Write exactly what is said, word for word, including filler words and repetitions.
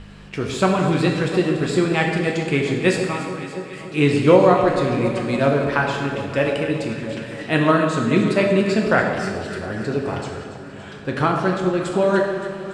For someone who's interested in pursuing acting education, this conference is your opportunity to meet other passionate and dedicated teachers and learn some new techniques and practices to bring to the classroom. The conference will explore